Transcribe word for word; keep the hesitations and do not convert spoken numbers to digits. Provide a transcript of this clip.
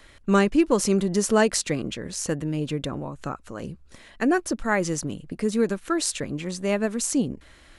"My people seem to dislike strangers," said the major domo thoughtfully. "And that surprises me, because you are the first strangers they have ever seen.